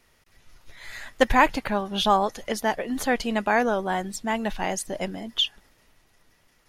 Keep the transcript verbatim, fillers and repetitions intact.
The practical result is that inserting a Barlow lens magnifies the image.